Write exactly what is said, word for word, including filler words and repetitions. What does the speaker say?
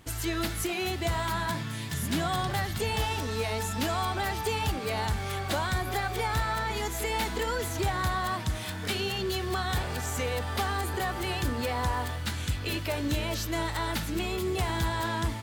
У тебя с днем рождения, с днем рождения поздравляют все друзья. Принимай все поздравления и, конечно, от меня.